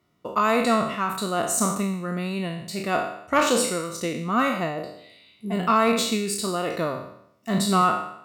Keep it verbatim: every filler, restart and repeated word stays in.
I don't have to let something remain and take up precious real estate in my head, and I choose to let it go and to not